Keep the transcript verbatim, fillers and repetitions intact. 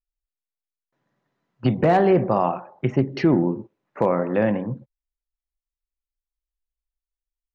The ballet bar is a tool for learning.